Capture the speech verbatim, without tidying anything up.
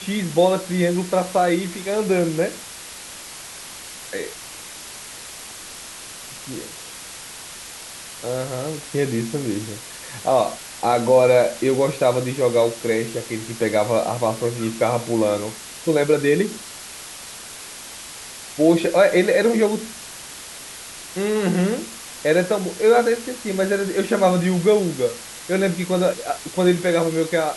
X, bola, triângulo pra sair e ficar andando, né? É. Aham, uhum, tinha disso mesmo. Ó, agora eu gostava de jogar o Crash, aquele que pegava a vassoura e ficava pulando. Tu lembra dele? Poxa, ó, ele era um jogo. Uhum. Era tão bom. Eu até esqueci, mas era- eu chamava de Uga Uga. Eu lembro que quando, a- quando ele pegava meio que a,